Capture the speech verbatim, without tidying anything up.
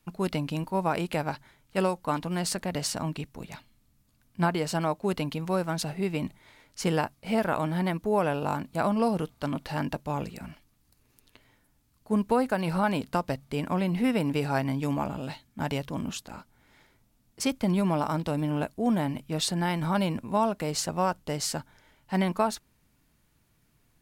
kuitenkin kova ikävä ja loukkaantuneessa kädessä on kipuja. Nadia sanoo kuitenkin voivansa hyvin, sillä Herra on hänen puolellaan ja on lohduttanut häntä paljon. Kun poikani Hani tapettiin, olin hyvin vihainen Jumalalle, Nadia tunnustaa. Sitten Jumala antoi minulle unen, jossa näin Hanin valkeissa vaatteissa, hänen kasvonsa